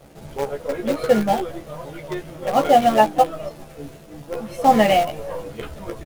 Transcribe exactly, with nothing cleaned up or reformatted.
Une seulement, en fermant la porte, il s'en allait.